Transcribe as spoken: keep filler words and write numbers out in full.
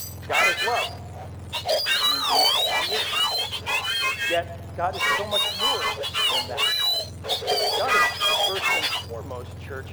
God is love. Yet, God is so much more than that. God is first and foremost, church,